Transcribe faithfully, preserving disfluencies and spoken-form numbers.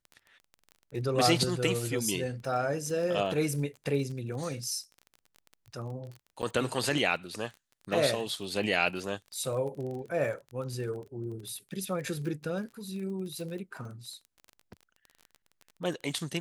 E do Mas a gente lado não tem dos filme. ocidentais é Ah, três milhões. Então, contando com os aliados, né? Não só é, os, os aliados, né? só o. É, vamos dizer, os, principalmente os britânicos e os americanos. Mas a gente não tem